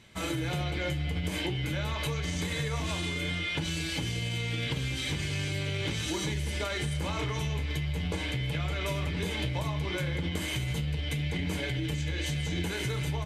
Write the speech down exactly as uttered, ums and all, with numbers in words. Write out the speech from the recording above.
Un niscais sbarro, chiarelor din fabule, din medicesci de se fa.